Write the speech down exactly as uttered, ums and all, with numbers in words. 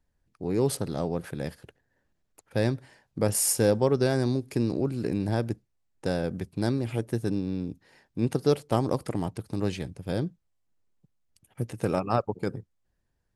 ويوصل الأول في الآخر. فاهم؟ بس برضه يعني ممكن نقول إنها بت بتنمي حتة إن إن أنت بتقدر تتعامل أكتر مع التكنولوجيا. أنت فاهم؟ حتة الألعاب وكده.